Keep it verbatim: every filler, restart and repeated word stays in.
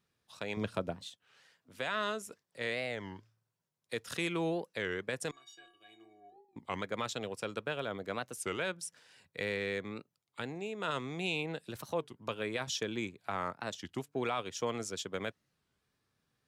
חיים מחדש. ואז הם התחילו, בעצם מה שראינו, המגמה שאני רוצה לדבר עליה, מגמת הסלבס, אני מאמין, לפחות בראייה שלי, השיתוף פעולה הראשון הזה שבאמת